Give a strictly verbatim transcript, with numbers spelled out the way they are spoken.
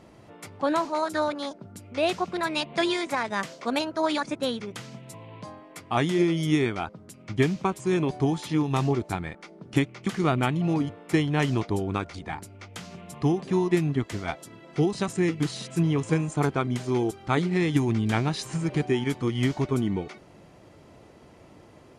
この報道に、米国のネットユーザーがコメントを寄せている。アイエーイーエー は原発への投資を守るため、結局は何も言っていないのと同じだ。東京電力は放射性物質に汚染された水を太平洋に流し続けているということにも